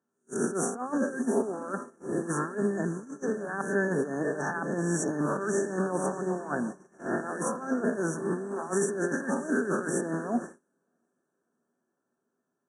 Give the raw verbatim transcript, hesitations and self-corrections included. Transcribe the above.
Before is written immediately after it happens in First Samuel twenty-one. Now it's fun because obviously there's twenty First Samuel.